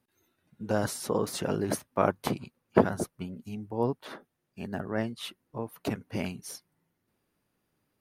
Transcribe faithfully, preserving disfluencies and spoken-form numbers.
The Socialist Party has been involved in a range of campaigns.